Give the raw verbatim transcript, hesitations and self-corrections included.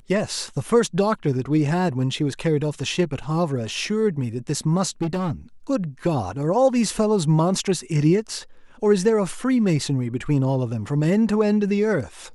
Yes, the first doctor that we had when she was carried off the ship at Havre assured me that this must be done. Good God, are all these fellows monstrous idiots? Or is there a Freemasonry between all of them from end to end of the earth?